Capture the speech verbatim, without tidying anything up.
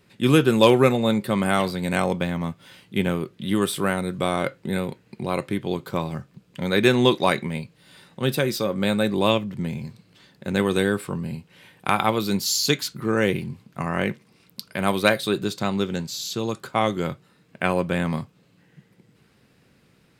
You lived in low rental income housing in Alabama. You know, you were surrounded by, you know, a lot of people of color. And they didn't look like me. Let me tell you something, man. They loved me. And they were there for me. I, I was in sixth grade, all right? And I was actually at this time living in Sylacauga, Alabama.